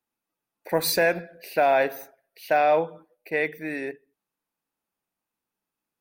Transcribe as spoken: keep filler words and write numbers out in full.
Prosser, llaeth, llaw, ceg ddu.